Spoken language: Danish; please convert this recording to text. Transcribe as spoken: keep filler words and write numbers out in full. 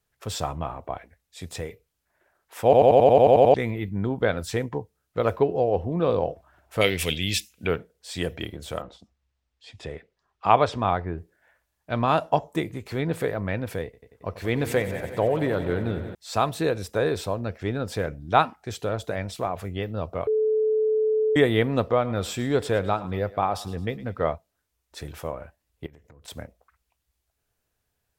for samme arbejde. Citat. Forskningen i den nuværende tempo vil der gå over hundrede år, før vi får lige løn, siger Birgit Sørensen. Citat. Arbejdsmarkedet er meget opdelt i kvindefag og mandefag, og kvindefagene er dårligere lønnet. Samtidig er det stadig sådan, at kvinderne tager langt det største ansvar for hjemmet og børn. Vi er hjemme, når børnene er syge og tager langt mere barsel, end mændene gør, tilføjer Helle Knudsmann.